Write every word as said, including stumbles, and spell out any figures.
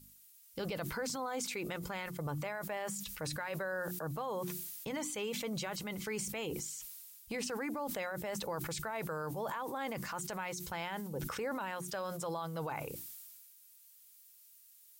You'll get a personalized treatment plan from a therapist, prescriber, or both in a safe and judgment-free space. Your Cerebral therapist or prescriber will outline a customized plan with clear milestones along the way.